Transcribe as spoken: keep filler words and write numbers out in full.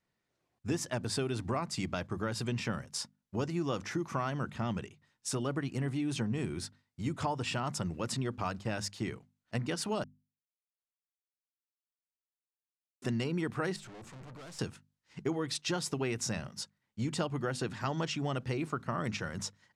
This episode is brought to you by Progressive Insurance. Whether you love true crime or comedy, celebrity interviews or news, you call the shots on what's in your podcast queue. And guess what? The Name Your Price tool from Progressive. It works just the way it sounds. You tell Progressive how much you want to pay for car insurance,